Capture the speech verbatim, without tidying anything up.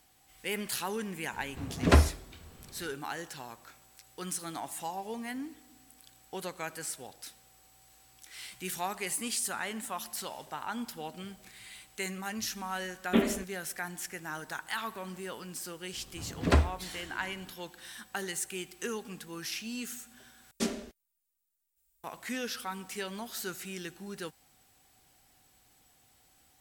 Wem trauen wir eigentlich so im Alltag? Unseren Erfahrungen oder Gottes Wort? Die Frage ist nicht so einfach zu beantworten, denn manchmal, da wissen wir es ganz genau, da ärgern wir uns so richtig und haben den Eindruck, alles geht irgendwo schief. Der Kühlschrank hier noch so viele gute